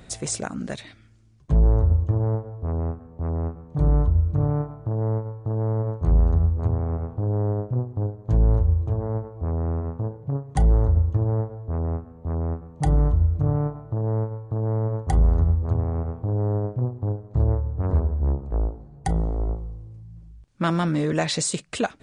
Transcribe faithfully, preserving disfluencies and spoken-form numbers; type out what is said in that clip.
Wislander. Mamma Mu lär sig cykla